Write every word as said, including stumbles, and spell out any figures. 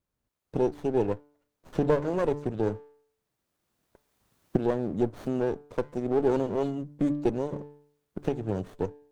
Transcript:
Pro, su dolu. Sudan var ya şurada. Şuradan yapısında tatlı gibi oluyor. Onun, onun büyüklerini tek yapıyorum suda.